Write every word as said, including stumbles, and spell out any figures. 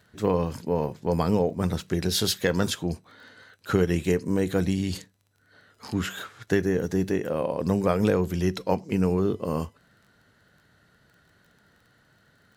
hvor, hvor, hvor mange år man har spillet, så skal man sgu køre det igennem, ikke? Og lige huske det der og det der, og nogle gange laver vi lidt om i noget, og